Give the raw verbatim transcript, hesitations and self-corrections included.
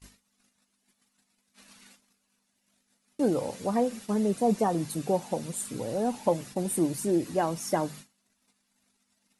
是哦，我还我还没在家里煮过红薯诶，因为红红薯是要消